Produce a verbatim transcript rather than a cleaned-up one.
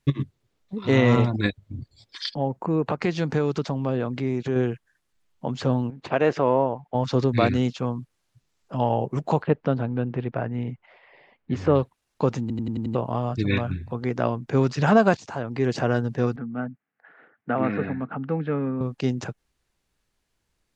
음. 예, 아, 네. 어, 그 박해준 배우도 정말 연기를 엄청 잘해서, 어, 저도 네. 많이 좀, 어, 울컥했던 장면들이 많이 네. 있었거든요. 아, 네. 정말 거기 나온 배우들이 하나같이 다 연기를 잘하는 배우들만 나와서 네. 정말 감동적인